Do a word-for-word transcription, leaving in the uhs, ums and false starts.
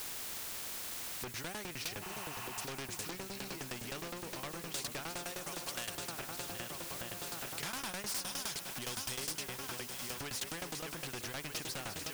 The dragon ship floated freely in the yellow-orange sky of the planet. Guys! yelled Paige, as we scrambled up into the dragon ship's side.